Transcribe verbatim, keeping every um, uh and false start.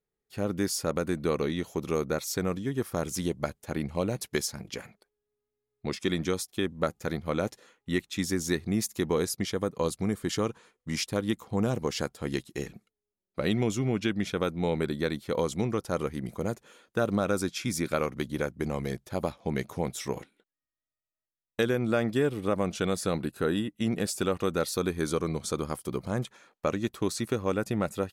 کرده سبد دارایی خود را در سناریوی فرضی بدترین حالت بسنجند. مشکل اینجاست که بدترین حالت یک چیز ذهنی است که باعث می شود آزمون فشار بیشتر یک هنر باشد تا یک علم. و این موضوع موجب می شود معامله‌گری که آزمون را طراحی می کند در معرض چیزی قرار بگیرد به نام توهم کنترل. الن لنگر، روانشناس آمریکایی، این اصطلاح را در سال هزار و نهصد و هفتاد و پنج برای توصیف حالتی مطرح